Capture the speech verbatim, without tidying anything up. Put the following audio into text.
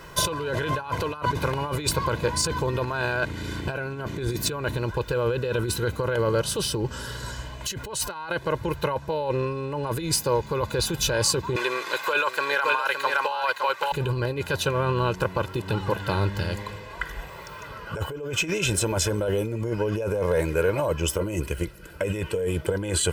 Lui ha gridato, l'arbitro non ha visto perché secondo me era in una posizione che non poteva vedere visto che correva verso su. Ci può stare, però purtroppo non ha visto quello che è successo, quindi è quello che mi rammarica un po', e poi perché domenica c'era un'altra partita importante, ecco. Da quello che ci dici, insomma, sembra che non vi vogliate arrendere, no? Giustamente, hai detto, hai premesso